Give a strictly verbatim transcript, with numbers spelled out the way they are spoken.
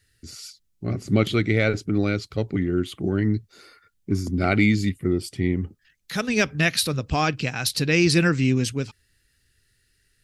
It's, well, it's much like it has been the last couple of years. Scoring is not easy for this team. Coming up next on the podcast, today's interview is with